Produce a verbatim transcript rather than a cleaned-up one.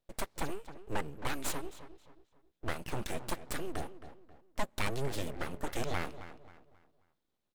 chắc chắn mình đang sống. Bạn không thể chắc chắn được tất cả những gì bạn có thể làm.